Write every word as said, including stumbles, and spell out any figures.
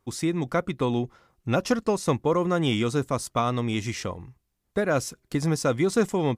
siedmu kapitolu, načrtol som porovnanie Jozefa s pánom Ježišom. Teraz, keď sme sa v Jozefovom